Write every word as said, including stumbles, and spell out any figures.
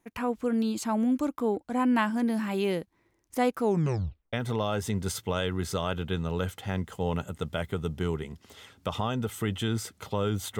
थावफोरनि सावमुंफोरखौ रानना होनो हायो, जायखौ tantalizing display resided in the left-hand corner at the back of the building, behind the fridges, clothes